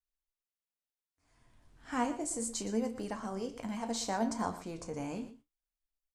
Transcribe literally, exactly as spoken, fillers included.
Hi, this is Julie with Beadaholique, and I have a show and tell for you today.